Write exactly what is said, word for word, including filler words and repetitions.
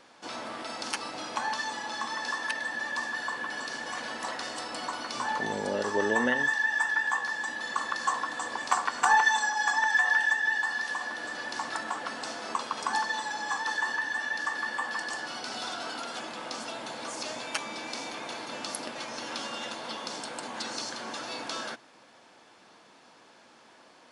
Mover volumen.